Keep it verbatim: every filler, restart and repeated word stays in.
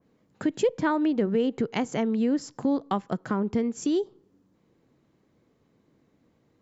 could you tell me the way to S M U School of Accountancy